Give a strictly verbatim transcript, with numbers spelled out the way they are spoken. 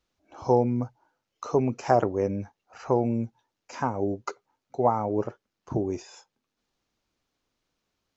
Nhwm, Cwm Cerwyn, Rhwng, Cawg, Gwawr, Pwyth.